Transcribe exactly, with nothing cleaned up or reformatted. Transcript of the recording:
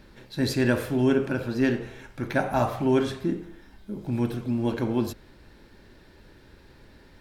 sem ser a flor para fazer, porque há, há flores que, como outro, como acabou de dizer,